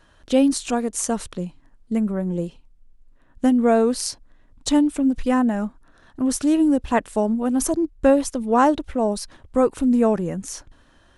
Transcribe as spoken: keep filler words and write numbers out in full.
Jane struck it softly, lingeringly, then rose, turned from the piano, and was leaving the platform when a sudden burst of wild applause broke from the audience.